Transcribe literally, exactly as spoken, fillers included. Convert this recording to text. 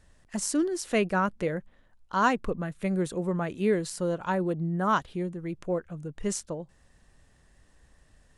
As soon as Fay got there, I put my fingers over my ears so that I would not hear the report of the pistol.